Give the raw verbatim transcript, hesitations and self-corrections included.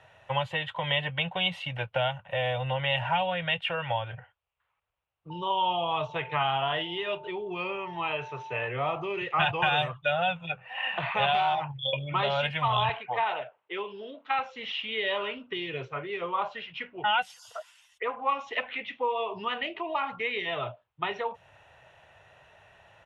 É uma série de comédia bem conhecida, tá? É, o nome é How I Met Your Mother. Nossa, cara, aí eu, eu amo essa série, eu adorei, adoro ela. Nossa, é, mas te falar demais, que, pô. Cara, eu nunca assisti ela inteira, sabia? Eu assisti, tipo, Nossa. eu gosto, é porque, tipo, não é nem que eu larguei ela, mas eu